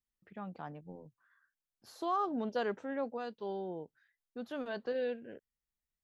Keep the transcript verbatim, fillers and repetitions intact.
필요한 게 아니고 수학 문제를 풀려고 해도 요즘 애들